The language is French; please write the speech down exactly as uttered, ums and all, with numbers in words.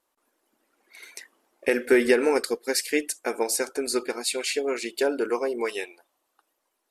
Elle peut également être prescrite avant certaines opérations chirurgicales de l'oreille moyenne.